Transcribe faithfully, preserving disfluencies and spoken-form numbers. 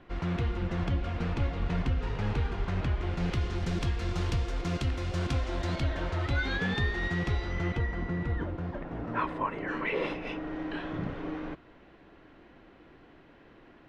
How funny are we?